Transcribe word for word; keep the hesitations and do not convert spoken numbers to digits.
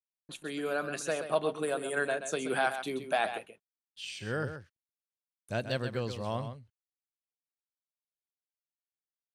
for you, and I'm going to say it publicly on the internet, so you have to back it. Sure. That, that never goes, goes wrong. wrong.